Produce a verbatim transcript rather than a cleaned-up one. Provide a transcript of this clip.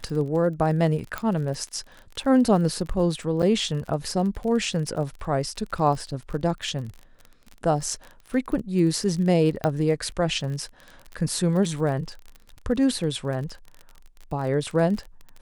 to the word by many economists turns on the supposed relation of some portions of price to cost of production. Thus, frequent use is made of the expressions consumer's rent, producer's rent, buyer's rent,